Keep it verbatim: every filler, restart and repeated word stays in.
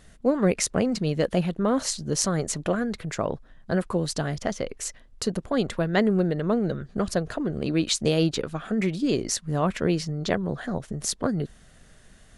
Wilmer explained to me that they had mastered the science of gland control, and of course dietetics, to the point where men and women among them not uncommonly reached the age of a hundred years with arteries and general health in splendid.